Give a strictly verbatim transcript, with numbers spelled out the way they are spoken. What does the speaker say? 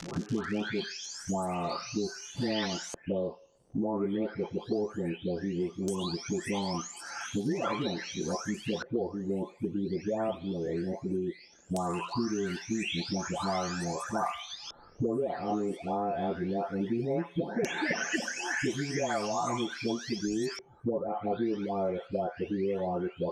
presented uh, this challenge, so Marvin missed the proportion, so he was willing to take on. But yeah, again, like he said before, he wants to be the jobs lawyer, he wants to be my recruiter in chief, and wants to hire more cops. So yeah, I mean, I, I do not envy him. He's got a lot of things to do, but I, I do admire the fact that he realizes that